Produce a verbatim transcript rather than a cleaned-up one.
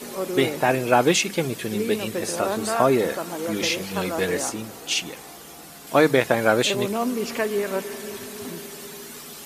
بهترین روشی که میتونیم به این استاتوس های بیوشیمیایی برسیم چیه؟ آیا بهترین روش اینه